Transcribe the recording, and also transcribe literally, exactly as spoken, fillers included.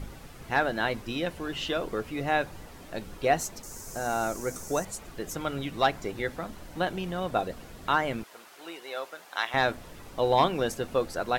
have an idea for a show, or if you have a guest uh, request that someone you'd like to hear from, let me know about it. I am completely open. I have a long list of folks I'd like